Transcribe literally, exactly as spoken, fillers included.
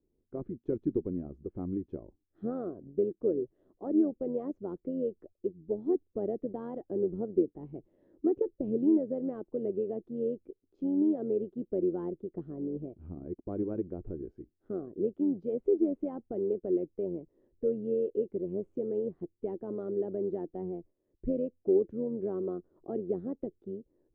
काफी चर्चित उपन्यास द फैमिली चाव। हाँ बिल्कुल, और ये उपन्यास वाकई एक एक बहुत परतदार अनुभव देता है। मतलब पहली नजर में आपको लगेगा कि एक चीनी अमेरिकी परिवार की कहानी है। हाँ, एक पारिवारिक गाथा जैसी। हाँ, लेकिन जैसे जैसे आप पन्ने पलटते हैं तो ये एक रहस्यमयी हत्या का मामला बन जाता है, फिर एक कोर्ट रूम ड्रामा, और यहाँ तक कि